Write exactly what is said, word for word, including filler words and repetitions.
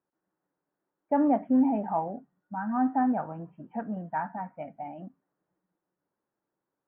今日天氣好，馬鞍山游泳池出面打晒蛇餅